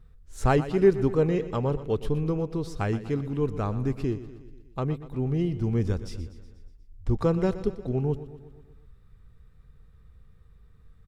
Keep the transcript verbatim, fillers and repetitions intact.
সাইকেলের দোকানে আমার পছন্দমতো সাইকেলগুলোর দাম দেখে আমি ক্রমেই দমে যাচ্ছি। দোকানদার তো কোনো